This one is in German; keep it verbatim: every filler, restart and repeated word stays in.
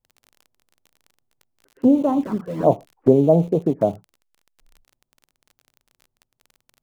Vielen Dank, Andrea. Ja, vielen Dank, Jessica.